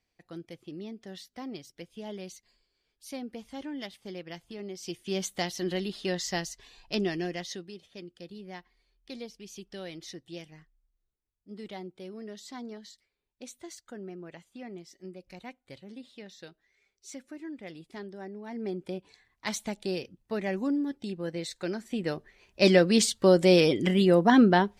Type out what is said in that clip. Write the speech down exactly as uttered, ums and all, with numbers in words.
acontecimientos tan especiales, se empezaron las celebraciones y fiestas religiosas en honor a su Virgen querida que les visitó en su tierra. Durante unos años, estas conmemoraciones de carácter religioso se fueron realizando anualmente hasta que, por algún motivo desconocido, el obispo de Riobamba